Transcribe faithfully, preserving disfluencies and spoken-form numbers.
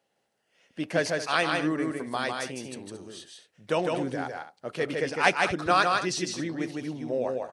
Because, because I'm, I'm rooting, rooting for my, my team, team to lose. lose. Don't, Don't do that, that. okay? Because, because I, I could not disagree with you more.